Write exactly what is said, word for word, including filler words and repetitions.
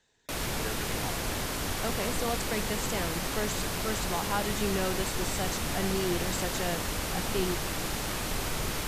Okay, so let's break this down. First, first of all, how did you know this was such a need or such a, a thing